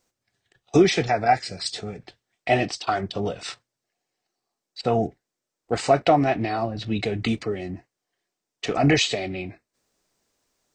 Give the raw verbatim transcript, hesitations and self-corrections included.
Who should have access to it? And it's time to live. So reflect on that now as we go deeper in to understanding